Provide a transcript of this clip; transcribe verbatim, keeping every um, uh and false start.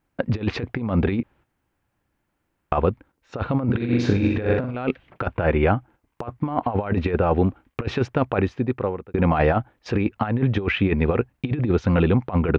ജൽശക്തി മന്ത്രി റാവത്ത്, സഹമന്ത്രി ശ്രീ രത്തൻലാൽ കത്താരിയ, പത്മ അവാർഡ് ജേതാവും പ്രശസ്ത പരിസ്ഥിതി പ്രവർത്തകനുമായ ശ്രീ അനിൽ ജോഷി എന്നിവർ ഇരു ദിവസങ്ങളിലും പങ്കെടുക്കും.